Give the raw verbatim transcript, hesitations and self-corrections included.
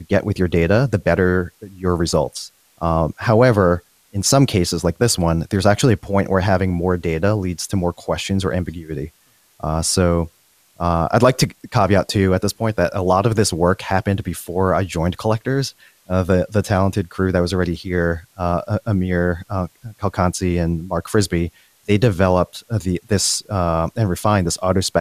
get with your data, the better your results. Um, however, in some cases like this one, there's actually a point where having more data leads to more questions or ambiguity. Uh, so uh, I'd like to caveat too at this point that a lot of this work happened before I joined Collectors. Uh, the, the talented crew that was already here, uh, Amir uh, Kalkansi and Mark Frisbee, they developed the, this uh, and refined this auto spec